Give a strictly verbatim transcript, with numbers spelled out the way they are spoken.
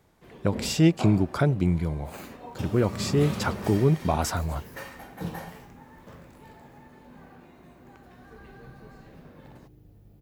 역시 김국한, 민경호. 그리고 역시 작곡은 마상원.